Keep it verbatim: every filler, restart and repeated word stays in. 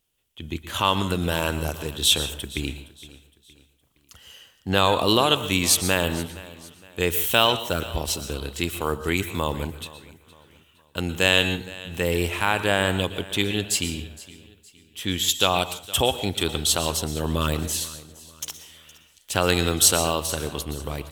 to become the man that they deserve to be. Now, a lot of these men, they felt that possibility for a brief moment, and then they had an opportunity to start talking to themselves in their minds, telling themselves that it wasn't the right